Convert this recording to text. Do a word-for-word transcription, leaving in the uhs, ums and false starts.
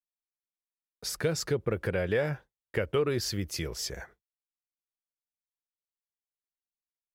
Сказка про короля, который светился.